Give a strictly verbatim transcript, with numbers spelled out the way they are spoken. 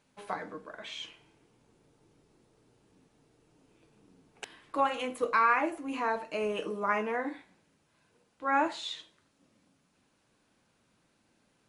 fiber brush. Going into eyes, we have a liner brush.